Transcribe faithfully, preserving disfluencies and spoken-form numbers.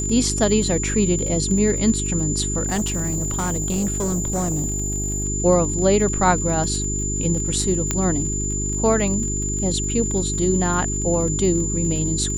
These studies are treated as mere instruments for entering upon a gainful employment or of later progress in the pursuit of learning, according as pupils do not or do remain in school.